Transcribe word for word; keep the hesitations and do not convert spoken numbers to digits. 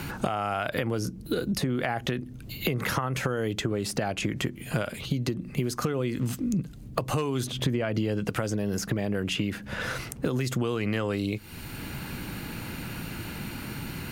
uh, and was uh, to act in contrary to a statute. Uh, he did. He was clearly v- opposed to the idea that the president is commander in chief, at least willy-nilly,